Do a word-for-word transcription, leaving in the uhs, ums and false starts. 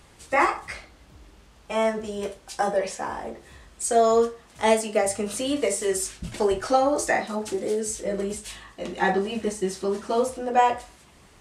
back and the other side. So as you guys can see, this is fully closed. I hope it is, at least I believe this is fully closed in the back.